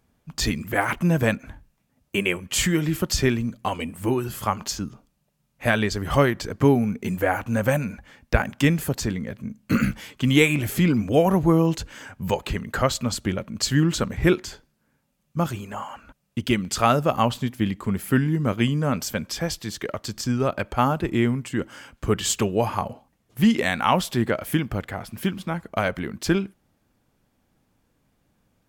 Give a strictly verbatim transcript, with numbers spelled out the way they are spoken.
til en verden af vand. En eventyrlig fortælling om en våd fremtid. Her læser vi højt af bogen En verden af vand, der er en genfortælling af den geniale film Waterworld, hvor Kevin Costner spiller den tvivlsomme helt, marineren. Igennem tredive afsnit vil I kunne følge marinerens fantastiske og til tider aparte eventyr på det store hav. Vi er en afstikker af filmpodcasten Filmsnak og er blevet til